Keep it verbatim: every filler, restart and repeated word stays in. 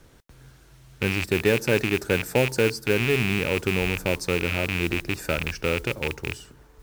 Wenn sich der derzeitige Trend fortsetzt, werden wir nie autonome Fahrzeuge haben, lediglich ferngesteuerte Autos.